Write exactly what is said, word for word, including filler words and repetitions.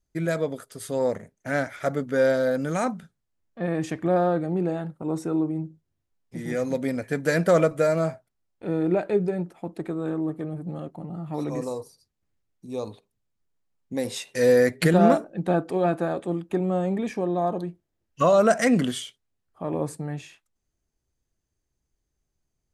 دي اللعبة باختصار، ها حابب آه، نلعب؟ آه شكلها جميلة يعني، خلاص يلا بينا. مفيش يلا مشكلة. بينا، تبدأ انت ولا أبدأ انا؟ آه لا، ابدأ انت، حط كده يلا كلمة في دماغك وانا هحاول اجس. خلاص، يلا. ماشي، آه انت كلمة. انت هتقول هت- هتقول كلمة انجليش ولا عربي؟ اه لا، انجلش. خلاص ماشي.